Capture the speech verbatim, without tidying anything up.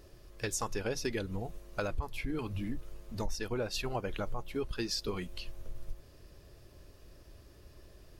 Elle s'intéresse également à la peinture du dans ses relations avec la peinture préhistorique.